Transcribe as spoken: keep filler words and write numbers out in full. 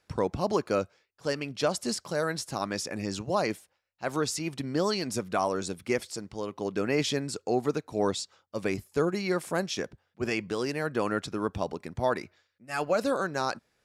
ProPublica, claiming Justice Clarence Thomas and his wife have received millions of dollars of gifts and political donations over the course of a thirty-year friendship with a billionaire donor to the Republican Party. Now, whether or not